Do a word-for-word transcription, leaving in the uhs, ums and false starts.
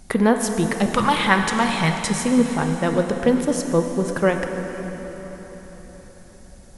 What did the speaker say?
Could not speak, I put my hand to my head to signify that what the princess spoke was correct.